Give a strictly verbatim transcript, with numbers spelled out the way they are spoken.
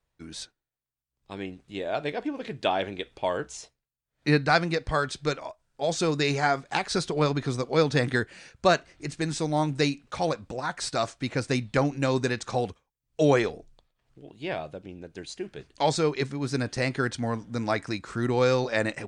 I mean, yeah, they got people that could dive and get parts. Yeah, dive and get parts, but also they have access to oil because of the oil tanker. But it's been so long, they call it black stuff because they don't know that it's called oil. Well, yeah, I mean, that they're stupid. Also, if it was in a tanker, it's more than likely crude oil, and it